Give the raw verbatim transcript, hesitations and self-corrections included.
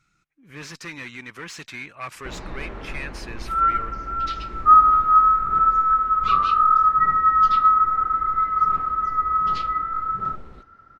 Visiting a university offers great chances for your...